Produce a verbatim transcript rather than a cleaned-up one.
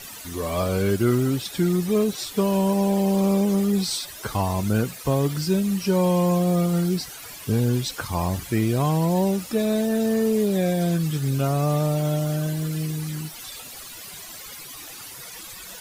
Riders to the stars, comet bugs in jars, there's coffee all day and night.